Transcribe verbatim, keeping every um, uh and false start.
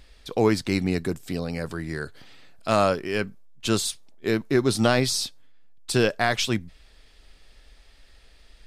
It always gave me a good feeling every year. Uh, it just, it, it was nice to actually